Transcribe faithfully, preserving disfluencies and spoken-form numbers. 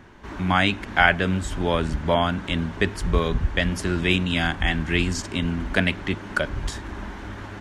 Mike Adams was born in Pittsburgh, Pennsylvania and raised in Connecticut.